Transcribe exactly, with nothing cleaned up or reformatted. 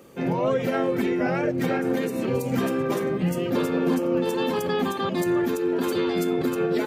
Voy a obligarte a que suba conmigo. Ya